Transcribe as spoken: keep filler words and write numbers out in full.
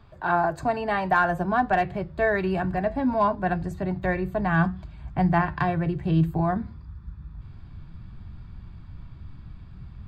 uh, twenty-nine dollars a month, but I paid thirty dollars. I'm gonna pay more, but I'm just putting thirty dollars for now, and that I already paid for.